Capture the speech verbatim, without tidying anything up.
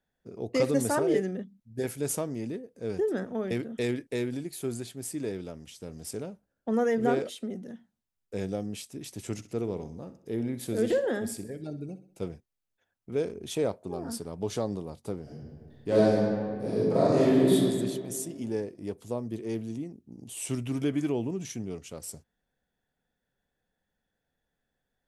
O kadın Defne mesela Samyeli mi? Defne Samyeli, Değil evet, mi? ev, Oydu. ev- evlilik sözleşmesiyle evlenmişler mesela Onlar ve evlenmiş miydi? evlenmişti, işte çocukları var onunla, evlilik Öyle mi? sözleşmesiyle evlendiler tabii ve şey yaptılar, Ha. mesela boşandılar tabii. Yani e, ben evlilik sözleşmesi ile yapılan bir evliliğin sürdürülebilir olduğunu düşünmüyorum şahsen.